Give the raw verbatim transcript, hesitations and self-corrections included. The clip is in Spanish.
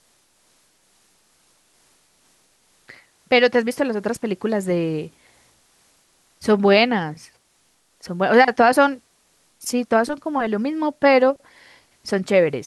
Pero te has visto las otras películas de... Son buenas. Son buenas. O sea, todas son... Sí, todas son como de lo mismo, pero son chéveres.